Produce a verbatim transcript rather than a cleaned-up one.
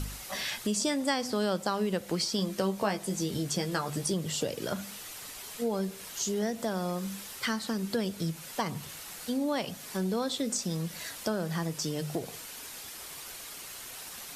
你现在所有遭遇的不幸都怪自己以前脑子进水了。我觉得他算对一半，因为很多事情都有它的结果。